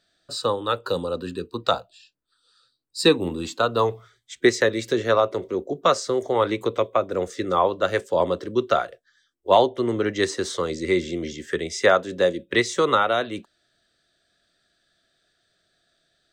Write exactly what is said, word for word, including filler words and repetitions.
na Câmara dos Deputados. Segundo o Estadão, especialistas relatam preocupação com a alíquota padrão final da reforma tributária. O alto número de exceções e regimes diferenciados deve pressionar a alíquota